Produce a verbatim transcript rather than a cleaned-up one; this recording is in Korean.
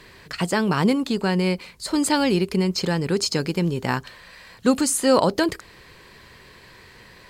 가장 많은 기관에 손상을 일으키는 질환으로 지적이 됩니다. 루푸스 어떤 특